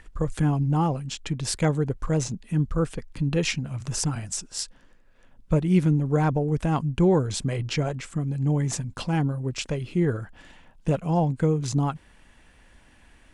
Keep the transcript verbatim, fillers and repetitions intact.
profound knowledge to discover the present imperfect condition of the sciences. But even the rabble without doors may judge from the noise and clamor which they hear that all goes not